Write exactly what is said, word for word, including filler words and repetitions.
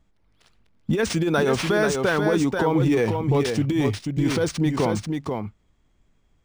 Yesterday na your first time wey you come here, but today you first me come.